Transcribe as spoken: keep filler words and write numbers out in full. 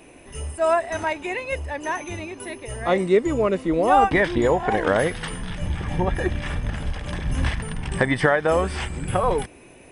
So am I getting it? I'm not getting a ticket, right? I can give you one if you want. No, yeah, if you open it, right? What? Have you tried those? No.